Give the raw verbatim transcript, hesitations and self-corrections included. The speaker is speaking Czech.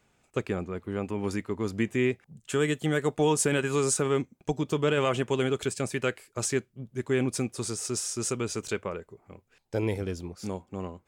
Taky na to, jako, že na tom vozík jako zbytý. Člověk je tím jako pohlcený a ty to ze sebe, pokud to bere vážně podle mě to křesťanství, tak asi je, jako je nucen to se, se, se sebe setřepat. Jako, no. Ten nihilismus. No, no, no.